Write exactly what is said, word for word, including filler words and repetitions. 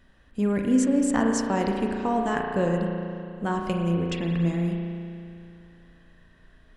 "You are easily satisfied if you call that good," laughingly returned Mary.